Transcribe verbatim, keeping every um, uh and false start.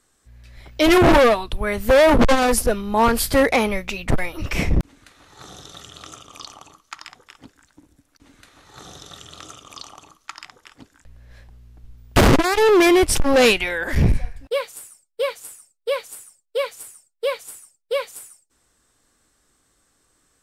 In a world where there was the Monster Energy drink. Twenty minutes later. Yes, yes, yes, yes, yes, yes.